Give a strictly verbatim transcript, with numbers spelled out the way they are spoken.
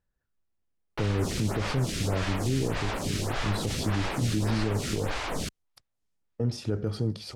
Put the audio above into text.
Euh, une personne qui va arriver avec une sortie d'études de dix ans, tu vois. Même si la personne qui sort